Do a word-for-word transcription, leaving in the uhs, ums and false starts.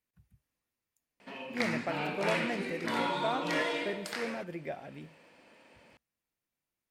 Viene particolarmente ricordato per i suoi madrigali.